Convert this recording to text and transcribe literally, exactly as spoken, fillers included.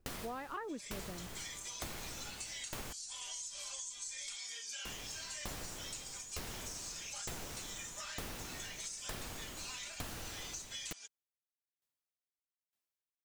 Why, I was here then.